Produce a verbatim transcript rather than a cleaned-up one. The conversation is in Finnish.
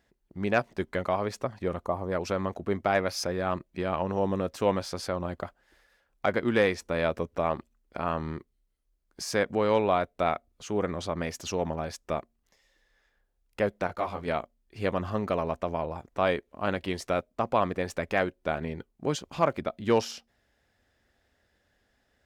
Minä tykkään kahvista, juoda kahvia useamman kupin päivässä ja, ja on huomannut, että Suomessa se on aika, aika yleistä ja tota, äm, se voi olla, että suurin osa meistä suomalaisista käyttää kahvia hieman hankalalla tavalla tai ainakin sitä tapaa, miten sitä käyttää, niin voisi harkita, jos